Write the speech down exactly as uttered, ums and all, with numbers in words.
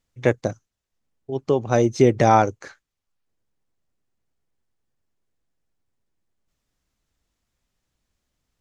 এটারটা। ও তো ভাই যে ডার্ক।